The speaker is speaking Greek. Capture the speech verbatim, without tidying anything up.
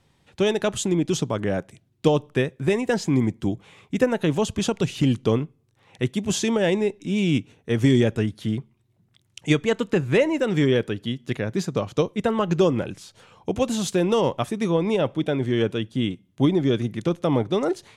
Τώρα είναι κάπου στην ημιτού στο Παγκράτη. Τότε δεν ήταν στην ημιτού, ήταν ακριβώς πίσω από το Hilton, εκεί που σήμερα είναι η βιοιατρική, η οποία τότε δεν ήταν βιοιατρική, και κρατήστε το αυτό, ήταν McDonald's. Οπότε στο στενό, αυτή τη γωνία που ήταν η βιοιατρική, που είναι η βιοιατρική και τότε ήταν McDonald's,